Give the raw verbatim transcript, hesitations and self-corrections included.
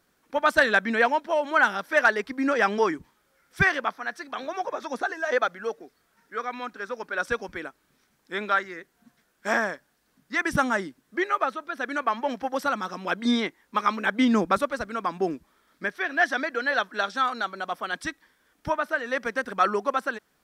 Po basalela bino yango po mona faire à l'équipe bino yango yo. Faire ba fanatique bango moko bazoko salela yeba biloko. Yo ka montre zo kopela se kopela. Engaye. Eh. Yebisa ngai. Bino bazo pesa bino bambongo po bosala makamwa bien, makamwa na bino, bazo pesa bino bambongo. Mais faire n'a jamais donné l'argent na ba fanatique po basalela peut-être ba logo basalela